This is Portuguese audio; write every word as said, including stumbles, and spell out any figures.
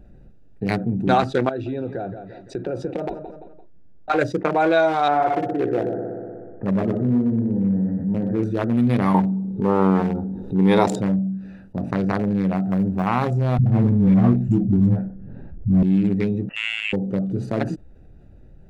Nossa, eu imagino, cara. Você, tra- você trabalha, olha, você trabalha com o quê, cara? Trabalho com uma empresa de água mineral, uma mineração. Ela faz água mineral, ela invasa água mineral e sucos, né? E vende para o estado de